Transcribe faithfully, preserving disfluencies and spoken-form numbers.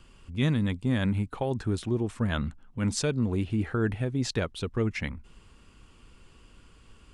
Again and again he called to his little friend, when suddenly he heard heavy steps approaching.